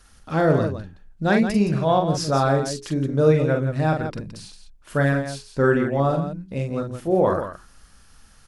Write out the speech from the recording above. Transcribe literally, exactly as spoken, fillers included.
Ireland, nineteen homicides to the million of inhabitants. France, thirty-one. England, four.